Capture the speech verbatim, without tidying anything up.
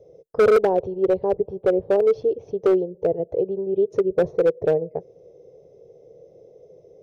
corredati di recapiti telefonici, sito internet ed indirizzo di posta elettronica.